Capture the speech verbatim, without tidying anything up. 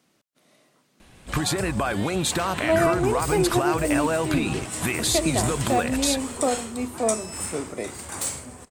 Presented by Wingstop and Herd Robbins Cloud L L P. This is The Blitz.